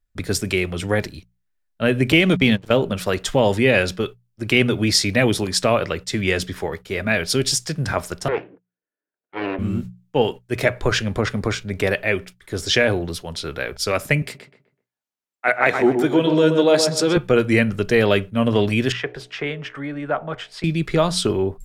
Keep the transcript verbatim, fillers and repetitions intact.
because the game was ready. And like, the game had been in development for like twelve years, but the game that we see now was only started like two years before it came out, so it just didn't have the time. Um, but they kept pushing and pushing and pushing to get it out because the shareholders wanted it out. So I think, I, I hope they're going to learn the lessons of it, but at the end of the day, like none of the leadership has changed really that much at C D P R, so